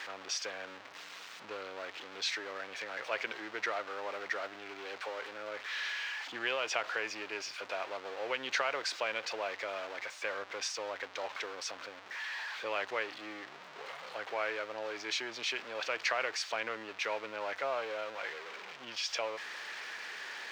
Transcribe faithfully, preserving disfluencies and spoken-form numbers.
understand the like industry or anything, like like an Uber driver or whatever driving you to the airport, you know, like you realize how crazy it is at that level. Or when you try to explain it to like a, like a therapist or like a doctor or something, they're like, wait, you, like, why are you having all these issues and shit? And you like try to explain to them your job and they're like, oh yeah, and like you just tell them.